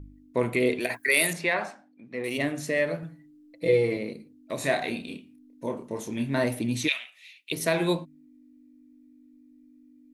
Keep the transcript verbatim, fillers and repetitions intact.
Porque las creencias deberían ser, eh, o sea, y- y por, por su misma definición, es algo